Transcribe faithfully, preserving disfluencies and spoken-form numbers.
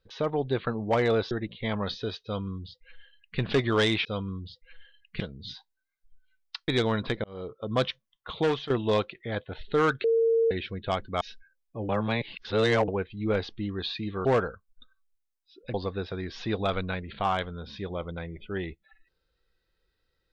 several different wireless security camera systems, configurations. We're going to take a, a much closer look at the third configuration we talked about, alarm with U S B receiver recorder. Examples of this are these C eleven ninety-five and the C eleven ninety-three.